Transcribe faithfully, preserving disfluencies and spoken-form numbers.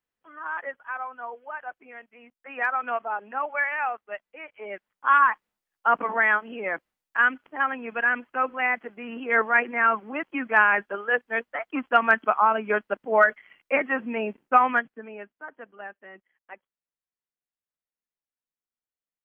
hot as I don't know what up here in D C. I don't know about nowhere else, but it is hot up around here. I'm telling you, but I'm so glad to be here right now with you guys, the listeners. Thank you so much for all of your support. It just means so much to me. It's such a blessing. I